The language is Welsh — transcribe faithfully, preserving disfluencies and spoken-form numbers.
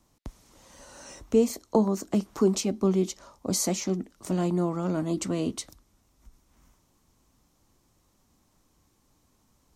Beth oedd eu pwyntiau bwled o'r sesiwn flaenorol yn ei dweud?